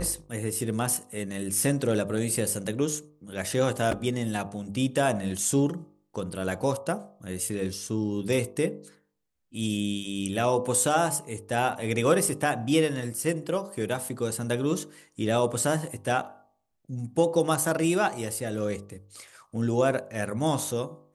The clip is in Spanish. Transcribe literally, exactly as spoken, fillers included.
es decir, más en el centro de la provincia de Santa Cruz. Gallegos está bien en la puntita, en el sur, contra la costa, es decir, el sudeste. Y Lago Posadas está, Gregores está bien en el centro geográfico de Santa Cruz y Lago Posadas está un poco más arriba y hacia el oeste. Un lugar hermoso,